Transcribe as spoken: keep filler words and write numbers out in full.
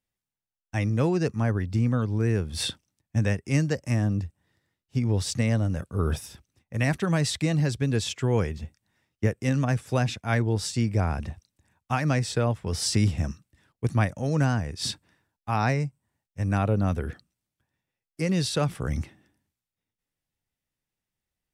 I know that my Redeemer lives, and that in the end he will stand on the earth. And after my skin has been destroyed, yet in my flesh I will see God. I myself will see him with my own eyes, I and not another. In his suffering,